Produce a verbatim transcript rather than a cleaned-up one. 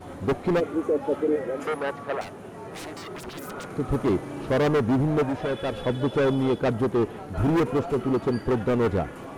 দক্ষিণ আফ্রিকা সফরে one day match খেলা থেকে সরানো বিভিন্ন বিষয়ে তার শব্দচয়ন নিয়ে কার্যত ঘুরিয়ে প্রশ্ন তুলেছেন প্রজ্ঞান ওঝা।